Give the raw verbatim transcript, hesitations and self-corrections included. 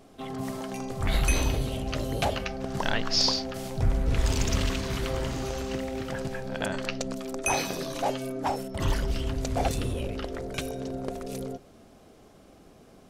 Nice. Uh.